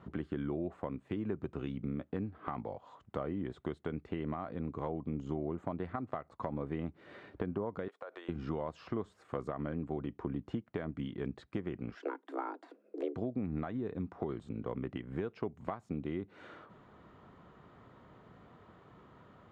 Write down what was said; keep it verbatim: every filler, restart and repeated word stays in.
übliche Loh von Fehlebetrieben in Hamburg. Da ist just ein Thema in Groden Sohl von der Handwerkskomme weh, denn dort gäbe da die Jors Schluss versammeln, wo die Politik der Bi int Gewinn schnackt ward. Die brugen neue Impulsen, damit die Wirtschaft wassen die